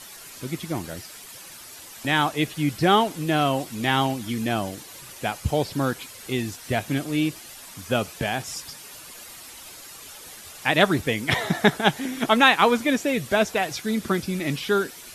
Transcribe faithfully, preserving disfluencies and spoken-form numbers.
They'll get you going, guys. Now, if you don't know, now you know that Pulse merch is definitely the best at everything. I'm not, I was going to say best at screen printing and shirt